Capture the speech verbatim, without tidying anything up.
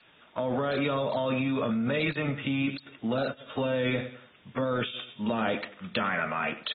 All right, y'all, all you amazing peeps, let's play Burst Like Dynamite.